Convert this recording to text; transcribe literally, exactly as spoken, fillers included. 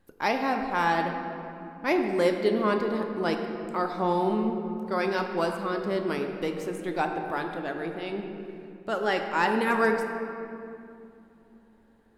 I have had, I've lived in haunted, like our home growing up was haunted. My big sister got the brunt of everything. But like I never